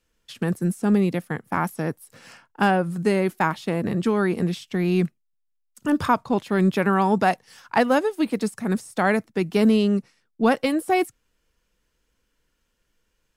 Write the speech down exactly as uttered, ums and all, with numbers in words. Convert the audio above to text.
in so many different facets of the fashion and jewelry industry and pop culture in general. But I'd love if we could just kind of start at the beginning. What insights